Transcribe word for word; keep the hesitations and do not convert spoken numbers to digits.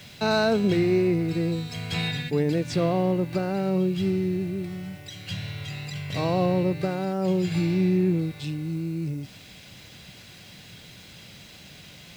I've made it when it's all about you, all about you, Jesus.